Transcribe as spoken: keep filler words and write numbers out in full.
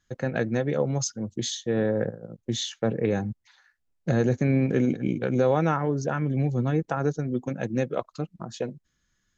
كان أجنبي أو مصري، مفيش آه، مفيش فرق يعني. آه، لكن ال- ال- لو أنا عاوز أعمل موفي نايت عادة بيكون أجنبي أكتر، عشان